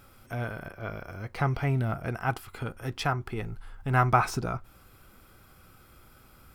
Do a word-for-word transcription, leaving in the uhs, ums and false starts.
a, a campaigner, an advocate, a champion, an ambassador.